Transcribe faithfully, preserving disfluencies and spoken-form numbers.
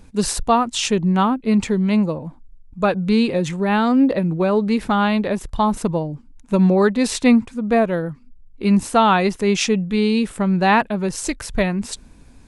The spots should not intermingle, but be as round and well-defined as possible. The more distinct the better. In size they should be from that of a sixpence